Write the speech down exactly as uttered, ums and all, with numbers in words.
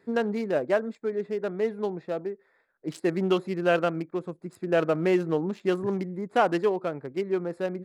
değil ha. Gelmiş böyle şeyden mezun olmuş abi. İşte Windows yedilerden, Microsoft X P'lerden mezun olmuş. Yazılım bildiği sadece o kanka. Geliyor mesela